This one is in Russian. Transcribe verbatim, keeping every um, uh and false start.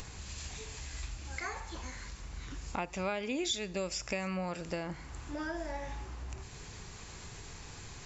Отвали, жидовская морда.